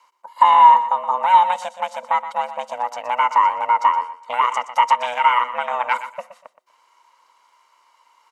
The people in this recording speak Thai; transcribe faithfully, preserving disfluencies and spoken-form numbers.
อ่าผมผมไม่ไม่คิดไม่คิดว่าไม่ไม่คิดว่าจะไม่น่าใจไม่น่าใจหรืออาจจะจะจะมีก็ได้นะไม่รู้นะ